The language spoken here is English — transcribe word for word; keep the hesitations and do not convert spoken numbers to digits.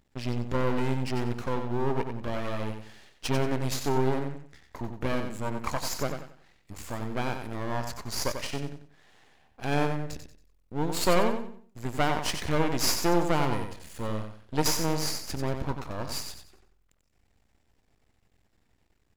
was in Berlin during the Cold War, written by a German historian called Bernd von Koster. You'll find that in our article section. And also, the voucher code is still valid for listeners to my podcast.